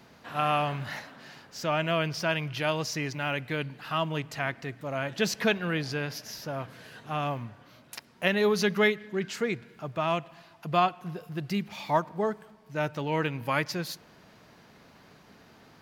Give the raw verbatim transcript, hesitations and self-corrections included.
Um, so I know inciting jealousy is not a good homily tactic, but I just couldn't resist. So, um, and it was a great retreat about about the, the deep heart work that the Lord invites us